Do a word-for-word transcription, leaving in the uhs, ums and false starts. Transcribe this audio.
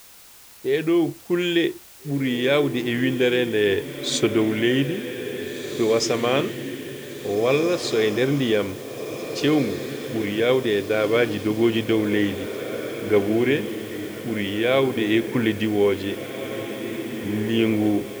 ɗeɗo kulle ɓuri yawde e windere nde so dow leydi dow asaman walla so e nder ndiyam cewgu ɓuri yawde e daabaji dogoji dow leydi gabure ɓuri yawde e kulle diwoje ndingu